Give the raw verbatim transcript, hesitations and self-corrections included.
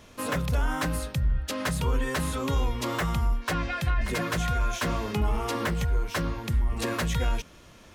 Танц сводит с ума. Девочка шаурма, девочка